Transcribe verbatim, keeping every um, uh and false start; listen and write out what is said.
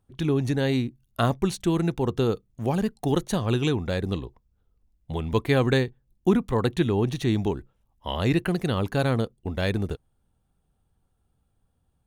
ലോഞ്ചിനായി apple സ്റ്റോറിന് പുറത്ത് വളരെ കുറച്ച് ആളുകളേ ഉണ്ടായിരുന്നുള്ളൂ. മുൻപൊക്കെ അവിടെ ഒരു പ്രൊഡക്റ്റ് ലോഞ്ച് ചെയ്യുമ്പോൾ ആയിരക്കണക്കിന് ആൾക്കാരാണ് ഉണ്ടായിരുന്നത്.